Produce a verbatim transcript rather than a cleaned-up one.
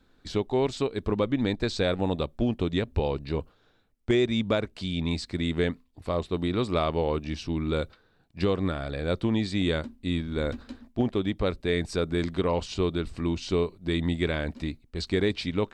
di soccorso e probabilmente servono da punto di appoggio per i barchini, scrive Fausto Biloslavo oggi sul Giornale. La Tunisia, il punto di partenza del grosso del flusso dei migranti. I pescherecci locali